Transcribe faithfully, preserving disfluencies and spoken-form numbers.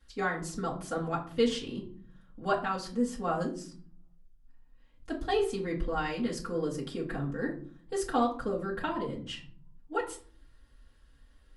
Yarn smelt somewhat fishy. What house this was? The place, he replied, as cool as a cucumber, is called Clover Cottage. What's